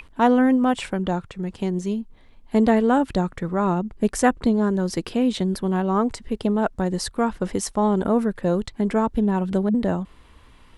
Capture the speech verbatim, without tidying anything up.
I learned much from Doctor Mackenzie, and I love Doctor Rob, excepting on those occasions when I long to pick him up by the scruff of his fawn overcoat and drop him out of the window.